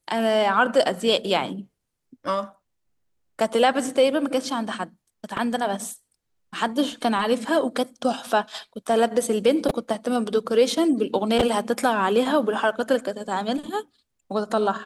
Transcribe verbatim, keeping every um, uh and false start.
انا عرض ازياء يعني. اه. كانت اللعبه دي تقريبا ما كانتش عند حد، كانت عندنا بس. محدش كان عارفها وكانت تحفه. كنت البس البنت وكنت اهتم بالديكوريشن بالاغنيه اللي هتطلع عليها وبالحركات اللي كانت هتعملها، وكنت اطلعها.